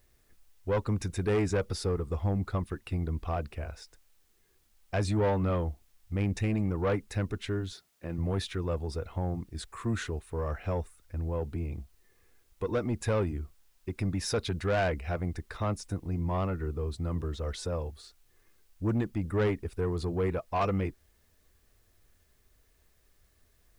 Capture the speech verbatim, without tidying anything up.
Welcome to today's episode of the Home Comfort Kingdom podcast. As you all know, maintaining the right temperatures and moisture levels at home is crucial for our health and well-being. But let me tell you, it can be such a drag having to constantly monitor those numbers ourselves. Wouldn't it be great if there was a way to automate